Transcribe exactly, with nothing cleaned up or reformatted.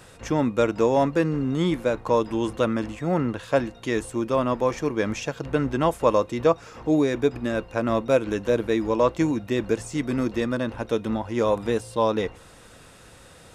چون بردوام بن نیو که دوزده میلیون خلک سودان باشور به مشخد بن دناف ولاتی دا و ببن پنابر لدر وی ولاتی و دی برسی بنو دیمرن حتی دماهی و ساله